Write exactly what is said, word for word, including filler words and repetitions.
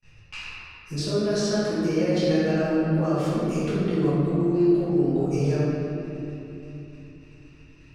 Nsonda ssatu eya kiragala omukwafu etudde waggulu w'enkulungo eya